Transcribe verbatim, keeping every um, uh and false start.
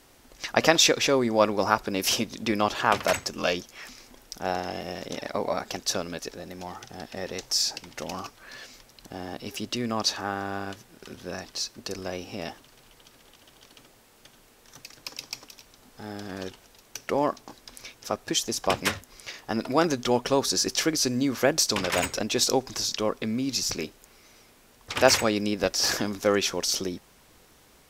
I can sh show you what will happen if you do not have that delay. Uh, yeah, oh, I can't turn it anymore. Uh, edit, door. Uh, if you do not have that delay here. Uh, door. If I push this button, and when the door closes, it triggers a new redstone event and just opens the door immediately. That's why you need that very short sleep.